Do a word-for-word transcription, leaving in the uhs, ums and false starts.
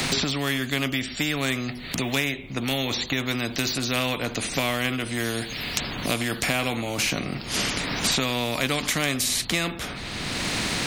This is where you're going to be feeling the weight the most, given that this is out at the far end of your of your paddle motion. So I don't try and skimp